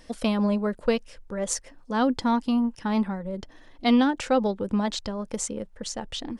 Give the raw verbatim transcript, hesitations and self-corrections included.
The family were quick, brisk, loud-talking, kind-hearted, and not troubled with much delicacy of perception.